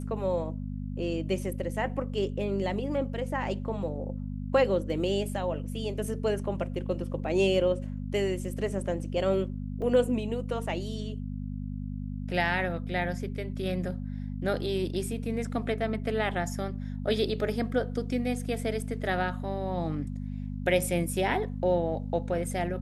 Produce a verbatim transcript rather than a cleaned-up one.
como eh, desestresar, porque en la misma empresa hay como juegos de mesa o algo así, entonces puedes compartir con tus compañeros, te desestresas tan siquiera un, unos minutos ahí. Claro, claro, sí te entiendo. No, y, y sí tienes completamente la razón. Oye, y por ejemplo, ¿tú tienes que hacer este trabajo mm, presencial o, o puede ser algo